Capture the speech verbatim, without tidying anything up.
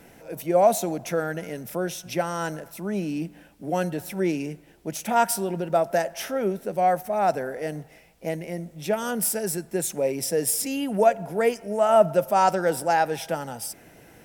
If you also would turn in First John three, one to three, which talks a little bit about that truth of our Father. And, and, and John says it this way. He says, "See what great love the Father has lavished on us,